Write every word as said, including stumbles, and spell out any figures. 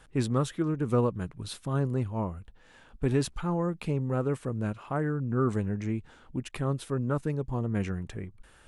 His muscular development was finely hard, but his power came rather from that higher nerve energy which counts for nothing upon a measuring tape.